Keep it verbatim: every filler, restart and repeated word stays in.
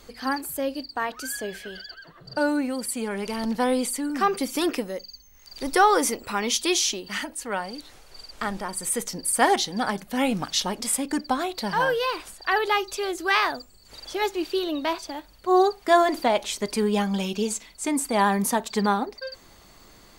We can't say goodbye to Sophie. Oh, you'll see her again very soon. Come to think of it, the doll isn't punished, is she? That's right. And as assistant surgeon, I'd very much like to say goodbye to her. Oh, yes, I would like to as well. She must be feeling better. Paul, go and fetch the two young ladies, since they are in such demand.